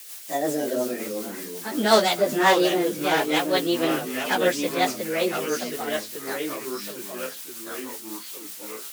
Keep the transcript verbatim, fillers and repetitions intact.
That doesn't go very well. Uh, no, that does not no, even, yeah, not that wouldn't even cover suggested raisins so far.